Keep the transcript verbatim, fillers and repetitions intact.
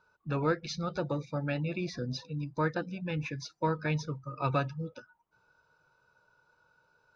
The work is notable for many reasons and importantly mentions four kinds of Avadhuta.